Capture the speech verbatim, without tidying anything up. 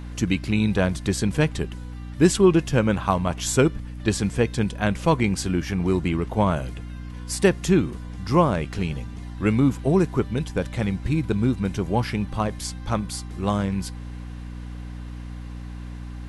to be cleaned and disinfected. This will determine how much soap, disinfectant and fogging solution will be required. Step two. Dry cleaning. Remove all equipment that can impede the movement of washing pipes, pumps, lines,